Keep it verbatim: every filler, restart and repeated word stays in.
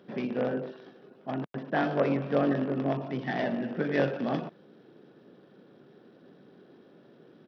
figures, understand what you've done in the month behind the previous month.